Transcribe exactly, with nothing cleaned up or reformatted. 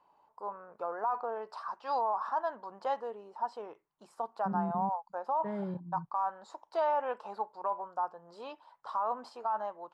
조금 연락을 자주 하는 문제들이 사실 있었잖아요. 음, 그래서 네. 약간 숙제를 계속 물어본다든지 다음 시간에 뭐